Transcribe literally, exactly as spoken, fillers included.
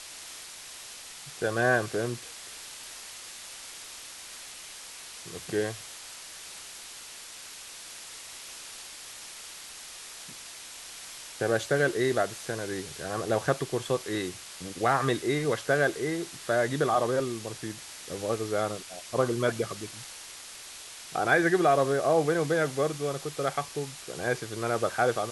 تمام فهمت. اوكي. طب اشتغل ايه بعد السنه دي؟ يعني أنا لو خدت كورسات ايه واعمل ايه واشتغل ايه فاجيب العربيه المرسيدس؟ لا مؤاخذه يعني، أنا راجل مادي حضرتك. انا عايز اجيب العربيه اه، وبيني وبينك برضو انا كنت رايح اخطب، انا اسف ان انا بنحرف عن